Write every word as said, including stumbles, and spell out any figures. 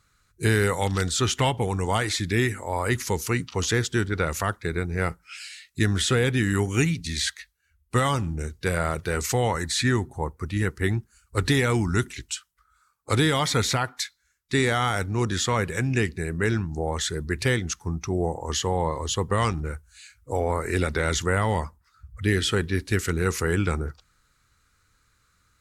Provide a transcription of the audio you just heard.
øh, og man så stopper undervejs i det, og ikke får fri proces, det er det, der er fakta i den her, jamen så er det jo juridisk børnene, der, der får et girokort på de her penge, og det er ulykkeligt. Og det jeg også har sagt, det er, at nu er det så et anliggende mellem vores betalingskontor og så, og så børnene, og, eller deres værger, og det er så i det tilfælde her forældrene.